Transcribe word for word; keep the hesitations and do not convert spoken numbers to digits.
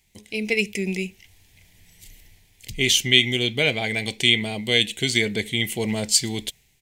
Én pedig Tündi. És még mielőtt belevágnánk a témába, egy közérdekű információt